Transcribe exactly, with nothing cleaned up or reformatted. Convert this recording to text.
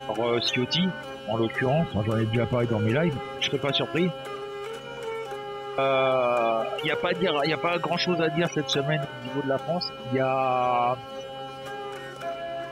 Alors euh, Ciotti, en l'occurrence, j'en ai déjà parlé dans mes lives, je serais pas surpris. Il euh, n'y a pas dire, il y a pas grand chose à dire cette semaine au niveau de la France. Il y a